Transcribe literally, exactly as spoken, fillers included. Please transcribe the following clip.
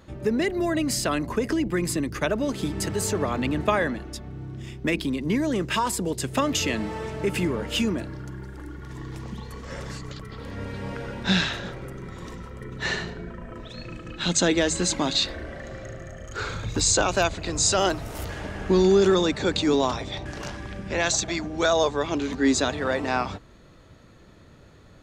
The mid-morning sun quickly brings an incredible heat to the surrounding environment, making it nearly impossible to function if you are a human. I'll tell you guys this much. The South African sun will literally cook you alive. It has to be well over one hundred degrees out here right now.